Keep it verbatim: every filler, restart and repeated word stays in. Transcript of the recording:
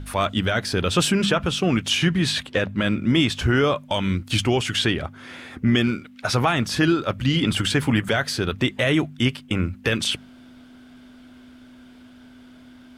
fra iværksættere, så synes jeg personligt typisk, at man mest hører om de store succeser. Men altså vejen til at blive en succesfuld iværksætter, det er jo ikke en dans